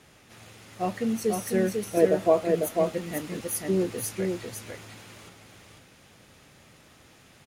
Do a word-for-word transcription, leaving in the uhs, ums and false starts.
Hawkins is Hawkins served is by the Hawkins Independent School District. District.